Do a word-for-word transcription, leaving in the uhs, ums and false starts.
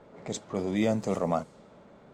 que es produïa entre el roman.